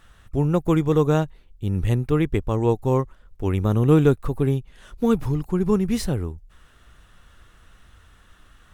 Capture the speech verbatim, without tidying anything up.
পূৰ্ণ কৰিব লগা ইনভেণ্টৰী পেপাৰৱৰ্কৰ পৰিমাণলৈ লক্ষ্য কৰি মই ভুল কৰিব নিবিচাৰোঁ।